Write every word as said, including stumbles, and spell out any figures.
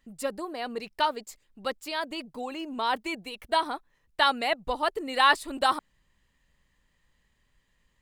ਜਦੋਂ ਮੈਂ ਅਮਰੀਕਾ ਵਿੱਚ ਬੱਚਿਆਂ ਦੇ ਗੋਲੀ ਮਾਰਦੇ ਦੇਖਦਾ ਹਾਂ ਤਾਂ ਮੈਂ ਬਹੁਤ ਨਿਰਾਸ਼ ਹੁੰਦਾ ਹਾਂ।